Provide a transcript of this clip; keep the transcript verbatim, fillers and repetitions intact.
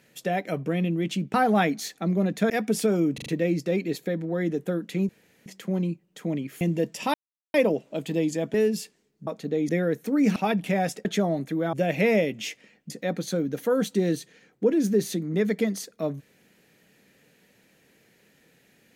Stack of Brandon Richey highlights. I'm going to touch episode. Today's date is February the thirteenth, twenty twenty. And the title of today's episode is about today's. There are three podcasts to touch on throughout the hedge episode. The first is, what is the significance of